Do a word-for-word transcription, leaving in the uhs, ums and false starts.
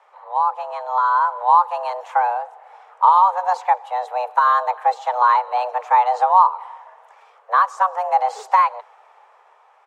walking in love, walking in truth. All through the scriptures we find the Christian life being portrayed as a walk, not something that is stagnant.